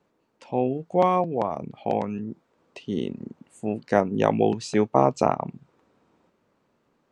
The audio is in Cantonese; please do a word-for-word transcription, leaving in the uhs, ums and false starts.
土瓜灣漢田附近有無小巴站？